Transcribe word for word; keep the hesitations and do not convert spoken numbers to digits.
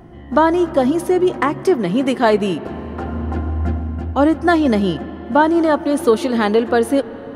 बानी कहीं से भी एक्टिव नहीं दिखाई दी। और इतना ही नहीं, बानी ने अपने सोशल हैंडल पर से